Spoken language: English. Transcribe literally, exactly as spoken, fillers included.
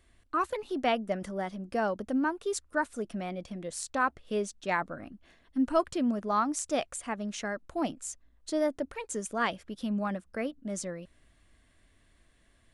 Often he begged them to let him go, but the monkeys gruffly commanded him to stop his jabbering, and poked him with long sticks having sharp points, so that the prince's life became one of great misery.